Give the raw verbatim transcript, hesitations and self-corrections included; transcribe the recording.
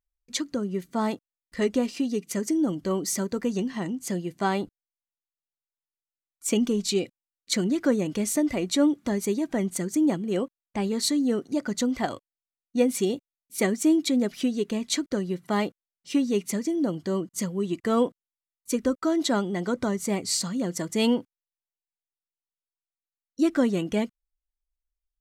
速度越快，佢嘅血液酒精濃度受到嘅影響就越快。請記住，從一個人嘅身體中代謝一份酒精飲料，大約需要一個鐘頭。因此，酒精進入血液嘅速度越快，血液酒精濃度就會越高，直到肝臟能夠代謝所有酒精。一個人嘅